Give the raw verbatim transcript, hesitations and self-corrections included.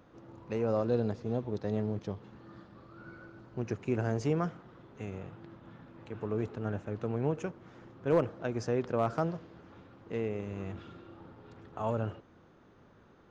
Le iba a doler en la final porque tenían mucho, muchos kilos encima, eh, que por lo visto no le afectó muy mucho. Pero bueno, hay que seguir trabajando. Eh, ahora